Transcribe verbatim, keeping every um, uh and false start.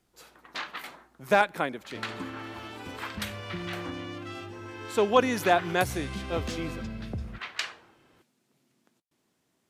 That kind of change. So what is that message of Jesus?